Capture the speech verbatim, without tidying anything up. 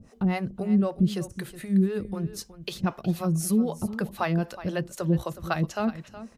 ein unglaubliches Gefühl und ich habe einfach so abgefeiert letzte Woche Freitag.